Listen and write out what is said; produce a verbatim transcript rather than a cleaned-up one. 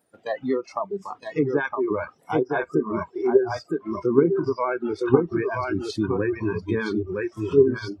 that you're troubled by. That exactly you're right. By. Exactly I, right. I, I, I, the rape of the Biden is appropriate as we've seen lately again.